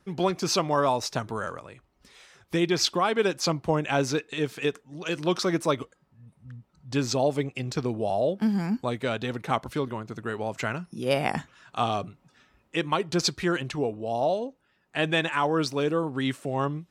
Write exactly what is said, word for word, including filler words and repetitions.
blink to somewhere else temporarily. They describe it at some point as if it it looks like it's like dissolving into the wall, mm-hmm. like uh, David Copperfield going through the Great Wall of China. Yeah. Um, it might disappear into a wall and then hours later reform